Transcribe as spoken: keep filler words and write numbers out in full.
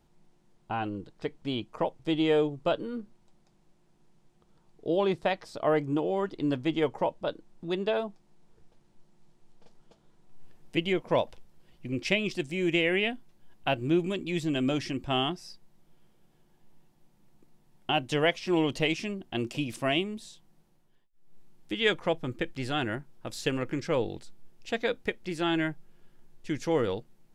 and click the crop video button. All effects are ignored in the video crop button window. Video crop. You can change the viewed area, add movement using a motion path, add directional rotation and keyframes. Video crop and Pip Designer have similar controls. Check out Pip Designer tutorial